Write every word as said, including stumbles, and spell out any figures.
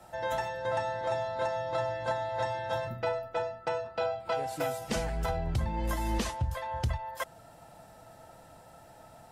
Guess who's back?